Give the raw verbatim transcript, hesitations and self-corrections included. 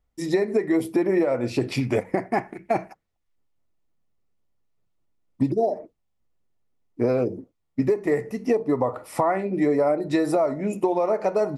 İzleyeceğini de gösteriyor yani şekilde. Bir de e, bir de tehdit yapıyor bak. Fine diyor yani ceza yüz dolara kadar